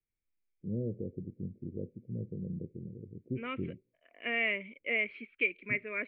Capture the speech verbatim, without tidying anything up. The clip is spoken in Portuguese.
Não é torta de quem quiser, fica mais ou menos daquele negócio. Nossa, é, é cheesecake, mas eu acho